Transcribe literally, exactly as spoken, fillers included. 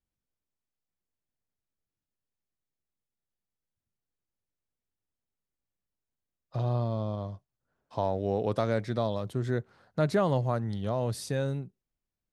啊，好，我我大概知道了，就是那这样的话，你要先